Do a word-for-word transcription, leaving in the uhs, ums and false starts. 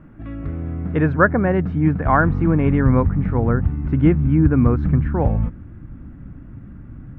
It is recommended to use the R M C one eighty remote controller to give you the most control.